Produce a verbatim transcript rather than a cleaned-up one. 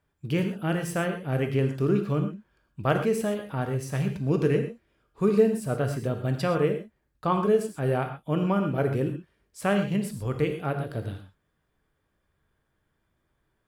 ᱜᱮᱞᱟᱨᱮᱥᱟᱭ ᱟᱨᱮᱜᱮᱞ ᱛᱩᱨᱩᱭ ᱠᱷᱚᱱ ᱵᱟᱨᱜᱮᱥᱟᱭ ᱟᱨᱮ ᱥᱟᱹᱦᱤᱛ ᱢᱩᱫᱽᱨᱮ ᱦᱩᱭᱞᱮᱱ ᱥᱟᱫᱟᱥᱤᱫᱟᱹ ᱵᱟᱪᱱᱟᱣ ᱨᱮ ᱠᱚᱝᱜᱨᱮᱥ ᱟᱭᱟᱜ ᱚᱱᱢᱟᱱ ᱵᱟᱨᱜᱮᱞ ᱥᱟᱭᱦᱤᱸᱥ ᱵᱷᱳᱴᱮ ᱟᱫ ᱟᱠᱟᱫᱟ ᱾